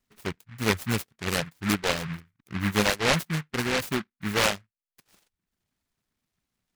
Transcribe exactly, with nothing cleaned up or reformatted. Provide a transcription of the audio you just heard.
Есть несколько вариантов. Либо единогласно проголосуют за